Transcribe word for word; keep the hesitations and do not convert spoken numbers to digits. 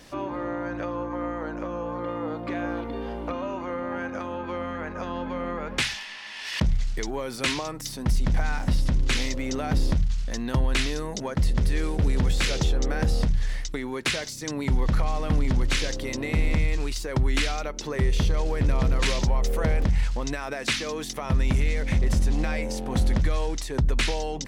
Over and over and over again, over and over and over again. It was a month since he passed, maybe less, and no one knew what to do. We were such a mess. We were texting, we were calling, we were checking in. We said we ought to play a show in honor of our friend. Well, now that show's finally here. It's tonight, supposed to go to the bowl.